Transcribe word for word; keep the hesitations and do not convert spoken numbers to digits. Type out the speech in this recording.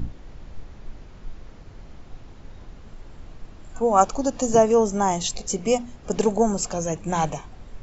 Фу, откуда ты завел, знаешь, что тебе по-другому сказать надо?